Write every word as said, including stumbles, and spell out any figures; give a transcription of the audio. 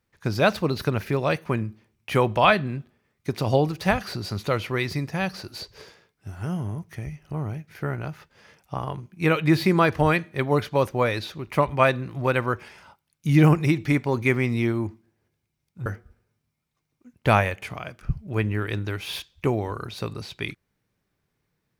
Because that's what it's going to feel like when Joe Biden gets a hold of taxes and starts raising taxes. Oh, okay. All right. Fair enough. Um, you know, do you see my point? It works both ways. With Trump, Biden, whatever. You don't need people giving you their diatribe when you're in their store, so to speak.